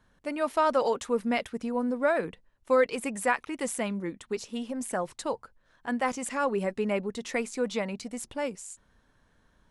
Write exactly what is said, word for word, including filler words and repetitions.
Then your father ought to have met with you on the road, for it is exactly the same route which he himself took, and that is how we have been able to trace your journey to this place."